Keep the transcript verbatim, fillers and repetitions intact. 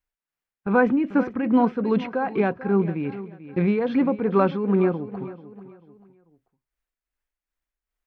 Возница спрыгнул с облучка и открыл дверь. Вежливо предложил мне руку.